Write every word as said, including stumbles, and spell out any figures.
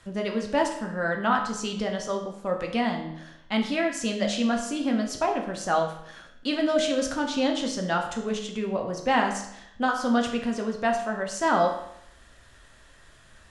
that it was best for her not to see Dennis Oglethorpe again, and here it seemed that she must see him in spite of herself, even though she was conscientious enough to wish to do what was best, not so much because it was best for herself,